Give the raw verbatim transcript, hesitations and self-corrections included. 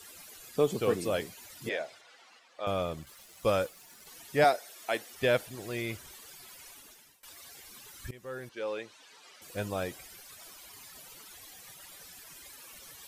Those are so pretty it's easy. Like, yeah. Um, but yeah, I definitely peanut butter and jelly, and like